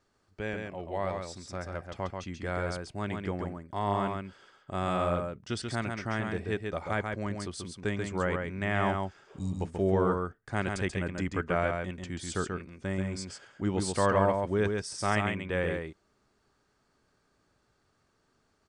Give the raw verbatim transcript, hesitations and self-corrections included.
been a while since I have talked to you guys, plenty going on. Uh, just kind of trying to hit the high points of some things right now before kind of taking a deeper dive into certain things. We will start off with signing day.